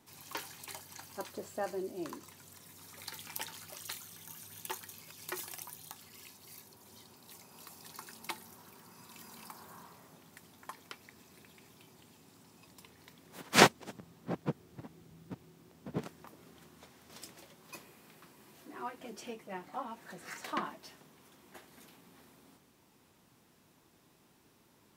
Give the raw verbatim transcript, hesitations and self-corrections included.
up to seven eighths. Now I can take that off because it's hot.